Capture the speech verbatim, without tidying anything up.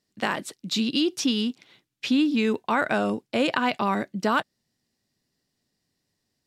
That's G E T P U R O A I R dot